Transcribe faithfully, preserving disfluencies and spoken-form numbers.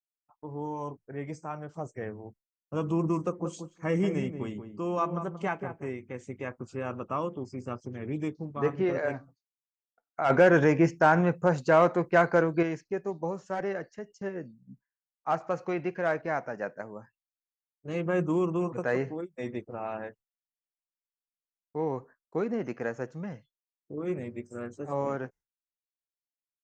वो और रेगिस्तान में फंस गए वो, मतलब दूर दूर तक कुछ कुछ है ही है ही नहीं नहीं कोई, कोई। तो आप मतलब क्या करते हैं, कैसे क्या कुछ यार बताओ, तो उसी हिसाब से मैं भी देखूं कहाँ देखिए, निकलते हैं। अगर रेगिस्तान में फंस जाओ तो क्या करोगे? इसके तो बहुत सारे अच्छे अच्छे, आसपास कोई दिख रहा है क्या आता जाता हुआ? नहीं भाई, दूर दूर तक तो बताइए। कोई नहीं दिख रहा है। ओ, कोई नहीं दिख रहा है सच में? कोई नहीं दिख रहा है सच में। और